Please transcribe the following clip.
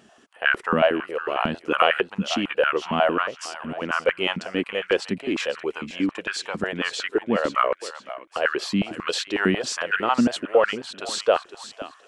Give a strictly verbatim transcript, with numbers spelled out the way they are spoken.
After I realized that I had been cheated out of my rights, and when I began to make an investigation with a view to discovering their secret whereabouts, I received mysterious and anonymous warnings to stop.